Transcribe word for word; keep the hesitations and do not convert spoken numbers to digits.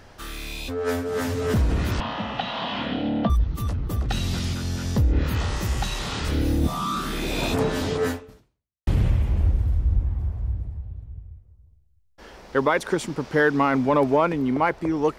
Everybody, it's Chris from Prepared Mind one oh one, and you might be looking